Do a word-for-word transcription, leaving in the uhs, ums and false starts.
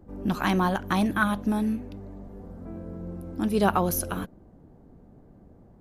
Noch einmal einatmen und wieder ausatmen.